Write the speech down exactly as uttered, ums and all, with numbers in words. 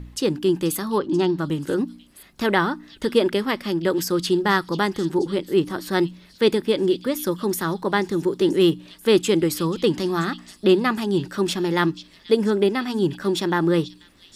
triển kinh tế xã hội nhanh và bền vững. Theo đó, thực hiện kế hoạch hành động số chín mươi ba của Ban Thường vụ huyện ủy Thọ Xuân về thực hiện nghị quyết số không sáu của Ban Thường vụ Tỉnh ủy về chuyển đổi số tỉnh Thanh Hóa đến năm hai nghìn không trăm hai mươi lăm, định hướng đến năm hai nghìn không trăm ba mươi.